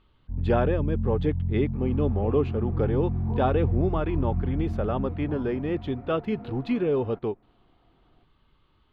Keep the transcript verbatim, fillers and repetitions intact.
જ્યારે અમે પ્રોજેક્ટ એક મહિનો મોડો શરૂ કર્યો, ત્યારે હું મારી નોકરીની સલામતીને લઈને ચિંતાથી ધ્રુજી રહ્યો હતો.